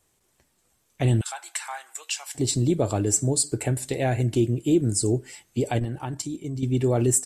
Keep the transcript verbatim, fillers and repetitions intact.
Einen radikalen wirtschaftlichen Liberalismus bekämpfte er hingegen ebenso wie einen anti-individualistischen.